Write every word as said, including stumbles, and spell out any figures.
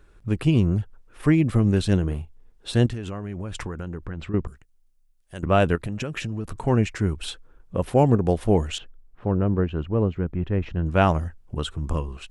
The king, freed from this enemy, sent his army westward under Prince Rupert, and by their conjunction with the Cornish troops, a formidable force, for numbers as well as reputation and valor, was composed.